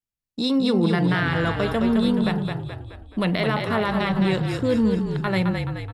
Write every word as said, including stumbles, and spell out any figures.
ยิ่งอยู่นานๆเราก็ต้องยิ่งแบบเหมือนได้รับพลังงานเยอะขึ้นอะไร